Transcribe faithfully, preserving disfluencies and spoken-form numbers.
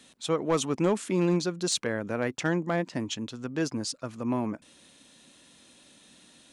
So it was with no feelings of despair that I turned my attention to the business of the moment.